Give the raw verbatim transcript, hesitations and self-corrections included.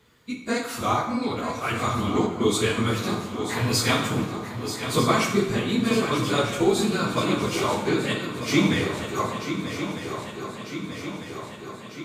Feedback, Fragen oder auch einfach nur Lob loswerden möchte, kann es gern tun. Zum Beispiel per E-Mail unter tosender Hollywood Schaukel at gmail punkt com.